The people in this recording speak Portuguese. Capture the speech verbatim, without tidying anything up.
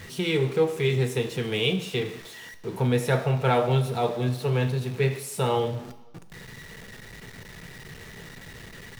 Que o que eu fiz recentemente, eu comecei a comprar alguns, alguns instrumentos de percussão.